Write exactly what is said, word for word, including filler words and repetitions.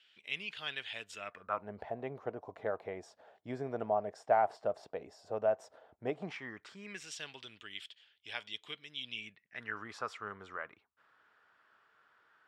any kind of heads up about an impending critical care case using the mnemonic staff stuff space. So that's making sure your team is assembled and briefed, you have the equipment you need, and your recess room is ready.